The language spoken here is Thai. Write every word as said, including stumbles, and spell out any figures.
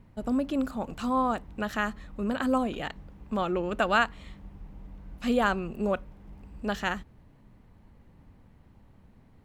เราต้องไม่กินของทอดนะคะอุ๊ยมันอร่อยอะหมอรู้แต่ว่าพยายามงดนะคะ